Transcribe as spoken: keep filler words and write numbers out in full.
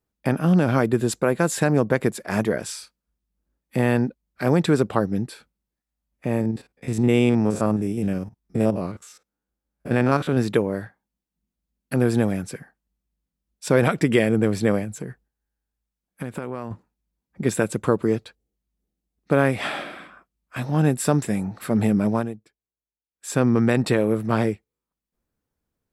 And I don't know how I did this, but I got Samuel Beckett's address. And I went to his apartment, and his name was on the, you know, mailbox. And I knocked on his door, and there was no answer. So I knocked again, and there was no answer. And I thought, well, I guess that's appropriate. But I, I wanted something from him. I wanted some memento of my